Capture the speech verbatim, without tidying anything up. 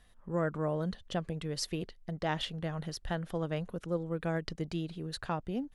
roared Roland, jumping to his feet and dashing down his pen full of ink with little regard to the deed he was copying.